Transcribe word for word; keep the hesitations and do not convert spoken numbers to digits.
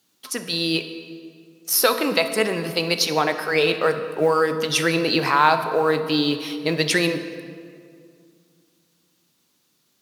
to be so convicted in the thing that you want to create, or or the dream that you have, or the in the dream